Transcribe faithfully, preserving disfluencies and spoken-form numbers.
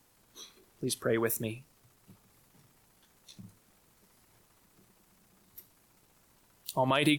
Please pray with me. Almighty